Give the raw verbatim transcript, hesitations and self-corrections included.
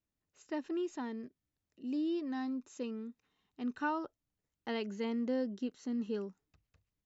Stefanie Sun Li Nanxing and Carl Alexander Gibson Hill